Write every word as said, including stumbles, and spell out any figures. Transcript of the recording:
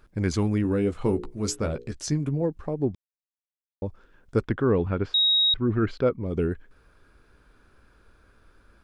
and his only ray of hope was that it seemed more probable that the girl had escaped through her stepmother.